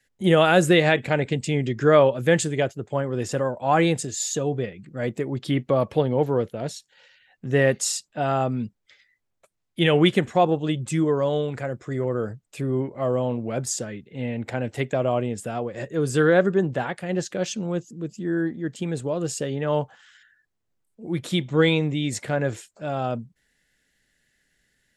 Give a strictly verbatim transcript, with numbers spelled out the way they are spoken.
you know, as they had kind of continued to grow, eventually they got to the point where they said, our audience is so big, right, that we keep uh, pulling over with us that, um, you know, we can probably do our own kind of pre-order through our own website and kind of take that audience that way. Was there ever been that kind of discussion with, with your, your team as well to say, you know, we keep bringing these kind of, uh,